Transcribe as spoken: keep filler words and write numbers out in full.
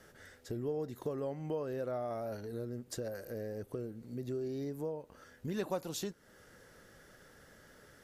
Cioè, l'uovo di Colombo era, era cioè, eh, quel medioevo millequattrocento.